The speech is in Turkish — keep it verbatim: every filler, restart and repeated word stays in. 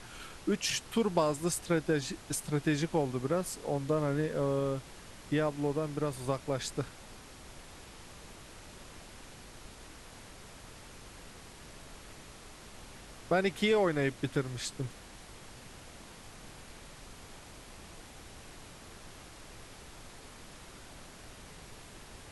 üç tur bazlı strateji, stratejik oldu biraz. Ondan hani e, Diablo'dan biraz uzaklaştı. Ben ikiyi oynayıp bitirmiştim.